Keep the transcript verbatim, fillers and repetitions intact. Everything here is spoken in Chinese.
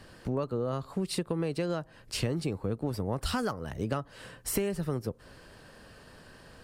把搿个呼气国美籍个前景回顾辰光太长了，伊讲三十分钟。